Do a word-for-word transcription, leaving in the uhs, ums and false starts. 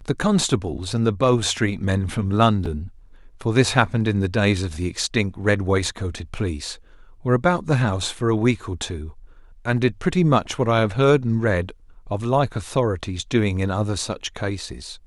The constables and the Bow Street men from London, for this happened in the days of the extinct red-waistcoated police, were about the house for a week or two, and did pretty much what I have heard and read of like authorities doing in other such cases.